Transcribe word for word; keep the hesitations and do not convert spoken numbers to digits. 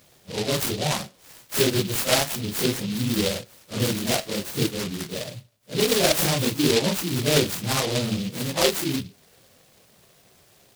Well, what's it want? So the distraction of social media, or maybe Netflix, take over your day. I think that sounds like you. It wants you to know it's not lonely, and it invites you